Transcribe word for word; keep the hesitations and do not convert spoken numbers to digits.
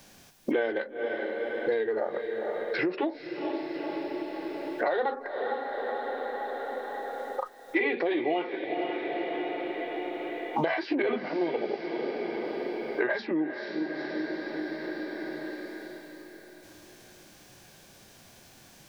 لا لا لا يا جدع، انت شفته؟ عجبك؟ ايه طيب هو بحس اني قلب محمد رمضان، بحس انه